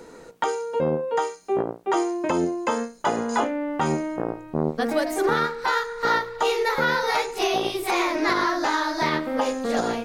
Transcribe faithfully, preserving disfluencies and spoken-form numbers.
Let's put some ha ha ha in the holidays and la la laugh with joy.